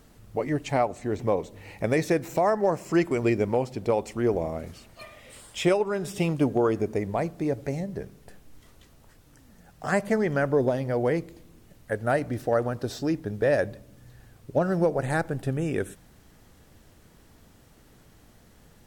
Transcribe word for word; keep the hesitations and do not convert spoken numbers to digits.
what your child fears most. And they said far more frequently than most adults realize, children seem to worry that they might be abandoned. I can remember laying awake at night before I went to sleep in bed, wondering what would happen to me if